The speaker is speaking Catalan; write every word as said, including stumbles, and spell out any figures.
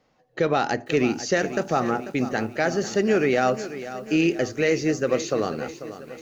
que va adquirir certa fama pintant cases senyorials i esglésies de Barcelona.